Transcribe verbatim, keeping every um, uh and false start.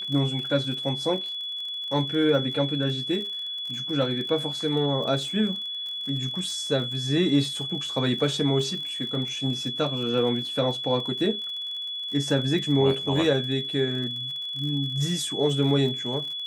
dans une classe de trente-cinq, un peu, avec un peu d'agité. Du coup, j'arrivais pas forcément à suivre. Et du coup, ça faisait... Et surtout que je travaillais pas chez moi aussi, puisque comme je finissais tard, j'avais envie de faire un sport à côté. Et ça faisait que je me Ouais, retrouvais normal. avec euh, dix ou onze de moyenne, tu vois.